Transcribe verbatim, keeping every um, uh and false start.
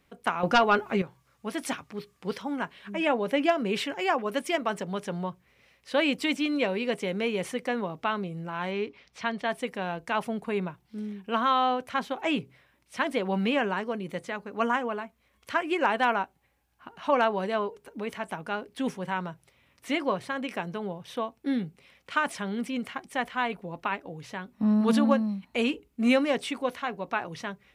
祷告完，哎呦，我的脚不不痛了，哎呀，我的腰没事，哎呀，我的肩膀怎么怎么。所以最近有一个姐妹也是跟我报名来参加这个高峰会嘛，嗯，然后她说，哎，常姐，我没有来过你的教会，我来我来。她一来到了，后来我要为她祷告祝福她嘛。结果上帝感动我说，嗯，他曾经他在泰国拜偶像，嗯，我就问，哎，你有没有去过泰国拜偶像？